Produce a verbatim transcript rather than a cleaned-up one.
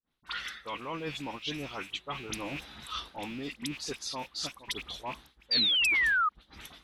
Dans l'enlèvement général du Parlement en mai mille sept cent cinquante-trois, M.